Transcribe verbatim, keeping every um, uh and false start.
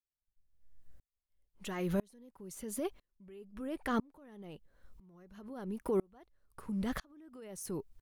ড্ৰাইভাৰজনে কৈছে যে ব্ৰেকবোৰে কাম কৰা নাই। মই ভাবোঁ আমি ক'ৰবাত খুন্দা খাবলৈ গৈ আছোঁ।